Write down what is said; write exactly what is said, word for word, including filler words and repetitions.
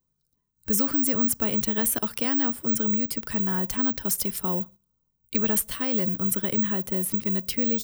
Besuchen Sie uns bei Interesse auch gerne auf unserem YouTube-Kanal Thanatos T V. Über das Teilen unserer Inhalte sind wir natürlich